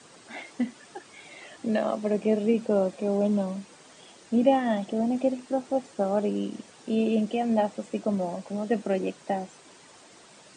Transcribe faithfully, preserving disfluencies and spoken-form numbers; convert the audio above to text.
No, pero qué rico, qué bueno. Mira, qué bueno que eres profesor y, y en qué andas así como, cómo te proyectas.